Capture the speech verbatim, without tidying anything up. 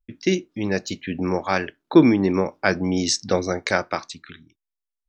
une attitude morale communément admise dans un cas particulier.